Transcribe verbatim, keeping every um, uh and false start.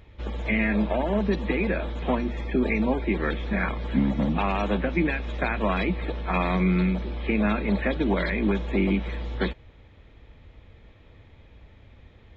And all the data points to a multiverse now. Mm-hmm. uh, the W MAP satellite um, came out in February with the